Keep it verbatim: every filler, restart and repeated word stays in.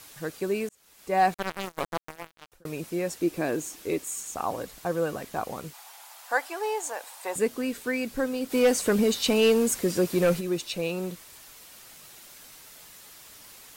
Hercules, definitely Prometheus because it's solid. I really like that one. Hercules physically freed Prometheus from his chains because, like, you know, he was chained.